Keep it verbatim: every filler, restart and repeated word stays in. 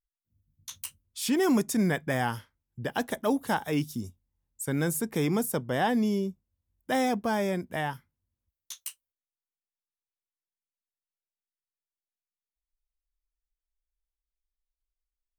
Shi ne mutum na ɗaya da aka ɗauka aiki, sannan suka yi masa bayani ɗaya bayan ɗaya.